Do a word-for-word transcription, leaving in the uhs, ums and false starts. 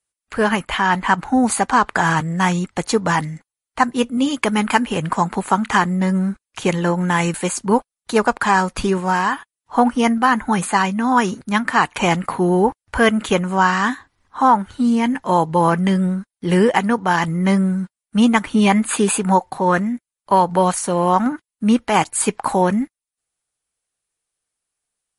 เพื่อให้ทานรับรู้สภาพการในปัจจุบันทำอิฐนี้ก็แม่นคำเห็นของผู้ฟังท่านหนึ่งเขียนลงใน Facebook เกี่ยวกับข่าวที่ว่าโรงเรียนบ้านห้วยทรายน้อยยังขาดแคลนครูเพิ่นเขียนว่าห้องเรียนอบหนึ่งหรืออนุบาลหนึ่งมีนักเรียนสี่สิบหกคนอบสองมีแปดสิบคน